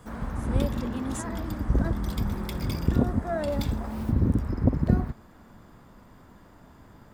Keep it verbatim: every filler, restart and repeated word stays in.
Save the innocent.